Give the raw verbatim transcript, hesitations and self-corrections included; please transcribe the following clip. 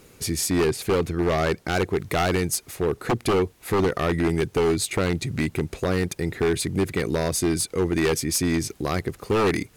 S E C has failed to provide adequate guidance for crypto, further arguing that those trying to be compliant incur significant losses over the S E C's lack of clarity.